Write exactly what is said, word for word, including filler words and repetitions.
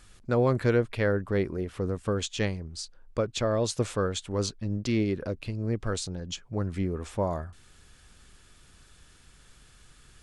No one could have cared greatly for the first James, but Charles the First was indeed a kingly personage when viewed afar.